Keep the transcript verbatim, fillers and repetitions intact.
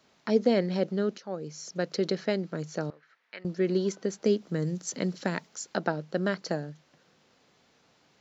I then had no choice but to defend myself and release the statements and facts about the matter.